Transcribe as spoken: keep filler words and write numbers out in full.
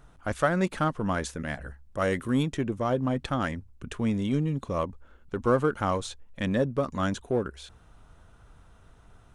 I finally compromised the matter by agreeing to divide my time between the Union Club, the Brevoort House, and Ned Buntline's quarters.